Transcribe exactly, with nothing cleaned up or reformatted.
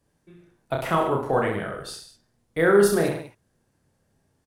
Account reporting errors. Errors may